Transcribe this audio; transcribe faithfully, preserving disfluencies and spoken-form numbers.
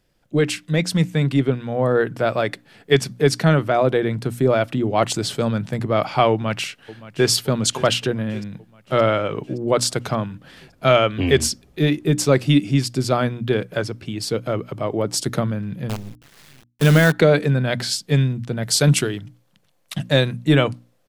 Which makes me think even more that like it's it's kind of validating to feel after you watch this film and think about how much this film is questioning uh, what's to come. Um, mm. It's it, it's like he he's designed it as a piece uh, about what's to come in, in in America in the next in the next century, and you know